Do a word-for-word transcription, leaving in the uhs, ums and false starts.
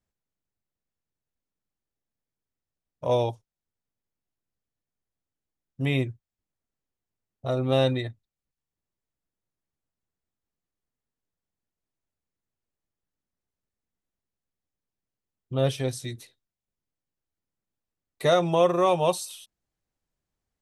اه. مين؟ ألمانيا. ماشي يا سيدي. كم مرة مصر